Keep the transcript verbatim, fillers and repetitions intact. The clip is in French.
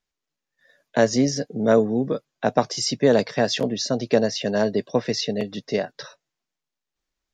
Aziz Maouhoub a participé à la création du Syndicat national des professionnels du théâtre.